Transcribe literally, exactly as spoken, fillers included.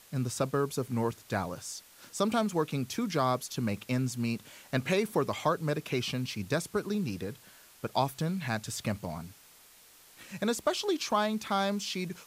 in the suburbs of North Dallas, sometimes working two jobs to make ends meet and pay for the heart medication she desperately needed, but often had to skimp on. In especially trying times, she'd